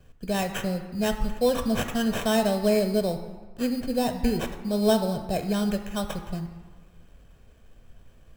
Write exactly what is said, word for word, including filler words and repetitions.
The guide said, "Now perforce must turn aside our way a little, even to that beast, malevolent, that yonder Calcrapan."